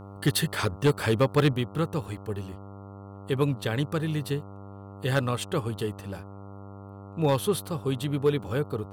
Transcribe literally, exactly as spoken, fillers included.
କିଛି ଖାଦ୍ୟ ଖାଇବା ପରେ ବିବ୍ରତ ହୋଇପଡ଼ିଲି ଏବଂ ଜାଣିପାରିଲି ଯେ ଏହା ନଷ୍ଟ ହୋଇଯାଇଥିଲା। ମୁଁ ଅସୁସ୍ଥ ହୋଇଯିବି ବୋଲି ଭୟ କରୁଥିଲି।